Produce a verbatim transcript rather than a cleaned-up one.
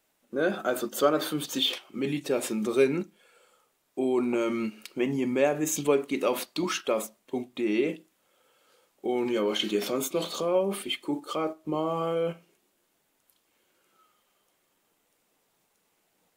Ne? Also zweihundertfünfzig Milliliter sind drin. Und ähm, wenn ihr mehr wissen wollt, geht auf duschdas punkt de. Und ja, was steht hier sonst noch drauf? Ich gucke gerade mal.